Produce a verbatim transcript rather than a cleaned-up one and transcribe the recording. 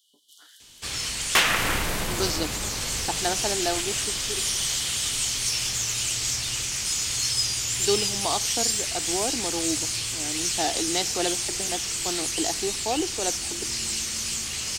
بالظبط. فاحنا مثلا لو جيت تشتري دول هم اكتر ادوار مرغوبة، يعني انت الناس ولا بتحب هناك تكون في الاخير خالص ولا بتحب